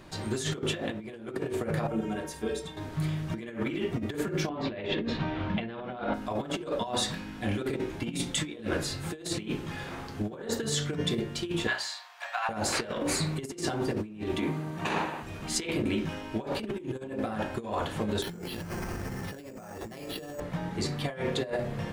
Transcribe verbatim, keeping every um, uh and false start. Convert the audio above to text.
the scripture, and we're going to look at it for a couple of minutes first. We're going to read it in different translations, and I want, to, I want you to ask and look at these two elements. Firstly, what does the scripture teach us about ourselves? Is there something we need to do? Secondly, what can we learn about God from the scripture? Telling about his nature, his character,